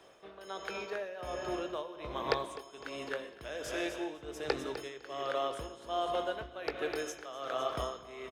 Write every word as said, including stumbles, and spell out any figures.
मना की जय आतुर दौरी महासुख दी जय, ऐसे कूद सिंधु के पारा, सुरसा बदन पैठ विस्तारा आगे